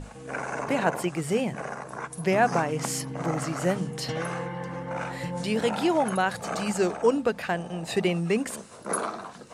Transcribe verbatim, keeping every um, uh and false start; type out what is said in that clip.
Wer hat sie gesehen? Wer weiß, wo sie sind? Die Regierung macht diese Unbekannten für den Links...